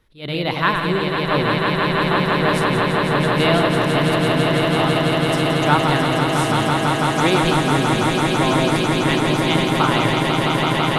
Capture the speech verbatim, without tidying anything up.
He had ate a half million dollars drop down, three, fire.